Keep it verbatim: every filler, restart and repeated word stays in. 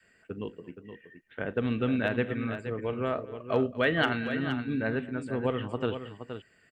في النقطه دي. فده من ضمن اهدافي ان انا اسافر بره، او بعيدا عن ان انا من ضمن اهدافي ان انا اسافر بره عشان خاطر